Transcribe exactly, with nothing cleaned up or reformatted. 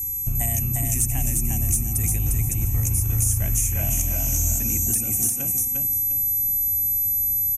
And we just kind of kind of dig a little deeper, sort of scratch uh, beneath the surface.